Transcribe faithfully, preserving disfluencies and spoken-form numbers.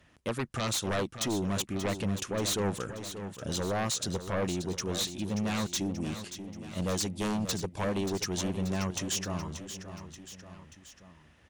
Every proselyte, too, must be reckoned twice over, as a loss to the party which was even now too weak, and as a gain to the party which was even now too strong.